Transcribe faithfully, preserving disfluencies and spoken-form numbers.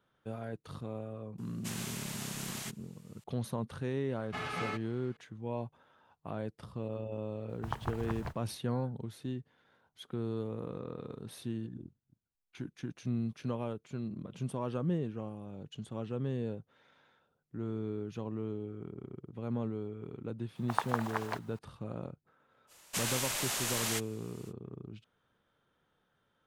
à être euh, concentré, à être sérieux, tu vois, à être, euh, je dirais, patient aussi. Parce que euh, si tu, tu, tu, n- tu n'auras, tu, n- bah, tu ne sauras jamais, genre, euh, tu ne sauras jamais euh, le, genre le, vraiment le, la définition de, d'être, euh, bah, d'avoir fait ce genre de,